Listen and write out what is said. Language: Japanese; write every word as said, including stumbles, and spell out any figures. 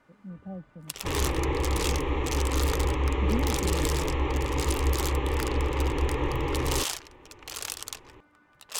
に対しての